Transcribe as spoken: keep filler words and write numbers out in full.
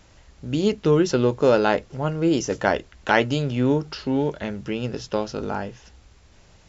be it tourist or local alike one way is a guide guiding you through and bringing the stores alive